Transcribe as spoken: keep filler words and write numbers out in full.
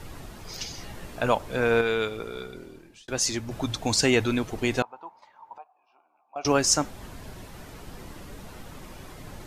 Alors, euh, je sais pas si j'ai beaucoup de conseils à donner aux propriétaires de bateaux. En fait, je, moi j'aurais simple.